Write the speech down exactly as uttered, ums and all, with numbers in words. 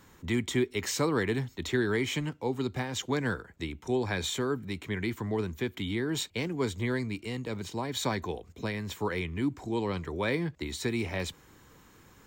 Due to accelerated deterioration over the past winter, the pool has served the community for more than fifty years and was nearing the end of its life cycle. Plans for a new pool are underway. The city has